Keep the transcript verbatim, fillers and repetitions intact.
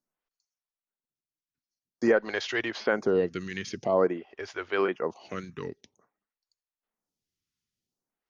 The administrative center of the municipality is the village of Hoondorp.